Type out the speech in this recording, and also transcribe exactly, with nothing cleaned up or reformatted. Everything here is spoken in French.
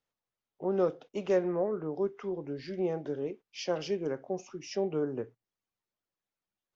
On note également le retour de Julien Dray, chargé de la construction de l'.